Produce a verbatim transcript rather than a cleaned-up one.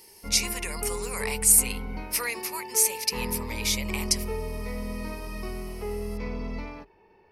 Juvederm Volure X C. For important safety information and to